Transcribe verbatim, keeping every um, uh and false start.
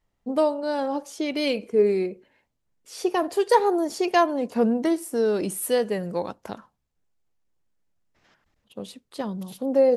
운동은 확실히 그 시간, 투자하는 시간을 견딜 수 있어야 되는 것 같아. 좀 쉽지 않아. 근데